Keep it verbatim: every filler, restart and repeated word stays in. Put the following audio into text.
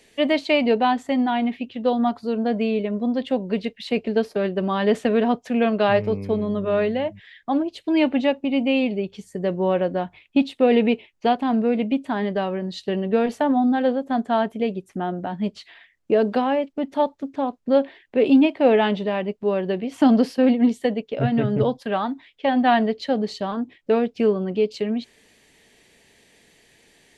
Bir de şey diyor, ben seninle aynı fikirde olmak zorunda değilim. Bunu da çok gıcık bir şekilde söyledi maalesef. Böyle hatırlıyorum gayet o tonunu böyle. Hmm. Ama hiç bunu yapacak biri değildi ikisi de bu arada. Hiç böyle bir, zaten böyle bir tane davranışlarını görsem onlarla zaten tatile gitmem ben hiç. Ya gayet böyle tatlı tatlı, böyle inek öğrencilerdik bu arada biz. Onu da söyleyeyim, lisedeki ön önde oturan, kendi halinde çalışan, dört yılını geçirmiş